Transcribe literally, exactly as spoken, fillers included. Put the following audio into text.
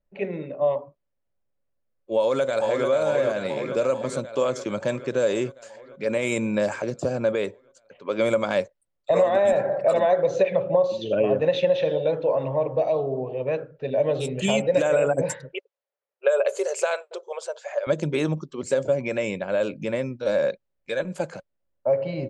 ممكن اه واقول لك على حاجه بقى، يعني جرب مثلا تقعد في مكان كده ايه، جناين، حاجات فيها نبات، تبقى جميله معاك. انا معاك انا معاك بس احنا في مصر ما ايوه. عندناش هنا شلالات وانهار بقى وغابات الامازون، مش اكيد، عندنا لا لا الكلام لا ده. لا لا اكيد هتلاقي عندكم مثلا في اماكن بعيده ممكن تبقى تلاقي فيها جناين، على الجناين، جناين فاكهه. اكيد